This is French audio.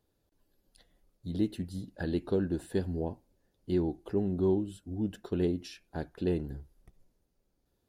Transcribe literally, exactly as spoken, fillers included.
Il étudie à l'école de Fermoy et au Clongowes Wood College à Clane.